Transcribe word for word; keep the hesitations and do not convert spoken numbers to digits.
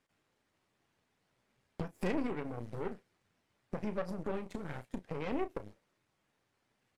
But then he remembered that he wasn't going to have to pay anything.